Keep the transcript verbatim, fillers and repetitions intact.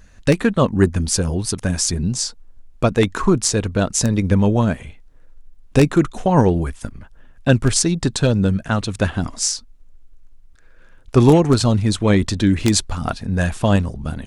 They could not rid themselves of their sins, but they could set about sending them away. They could quarrel with them and proceed to turn them out of the house. The Lord was on his way to do his part in their final banishment.